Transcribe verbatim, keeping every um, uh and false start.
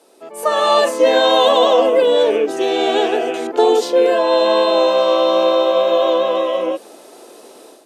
洒向人间都是爱。